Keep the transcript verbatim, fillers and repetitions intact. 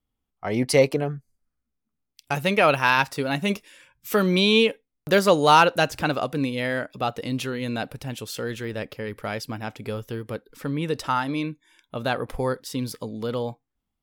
Are you taking him? I think I would have to. And I think for me, there's a lot that's kind of up in the air about the injury and that potential surgery that Carey Price might have to go through. But for me, the timing of that report seems a little